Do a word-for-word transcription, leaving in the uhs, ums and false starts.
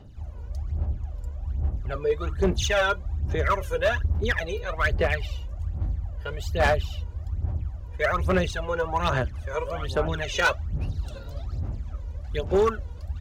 لما يقول كنت شاب في عرفنا يعني أربعة عشر خمسة عشر، في عرفنا يسمونه مراهق، في عرفنا يسمونه شاب. يقول